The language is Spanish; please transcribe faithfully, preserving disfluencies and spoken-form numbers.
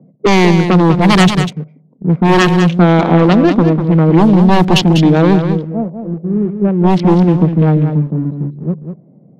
en, cuando decían Erasmus. Decía Erasmus a, a Holanda, porque se me abrió un mundo de posibilidades. No es lo único que hay en cuanto a